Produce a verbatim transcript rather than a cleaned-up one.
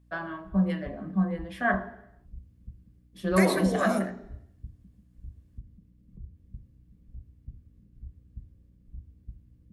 刚刚碰见的人、碰见的事儿，使得我们想起来。